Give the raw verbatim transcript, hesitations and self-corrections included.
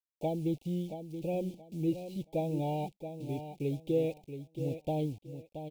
Kam beti ram mesi kanga bepleke mutai.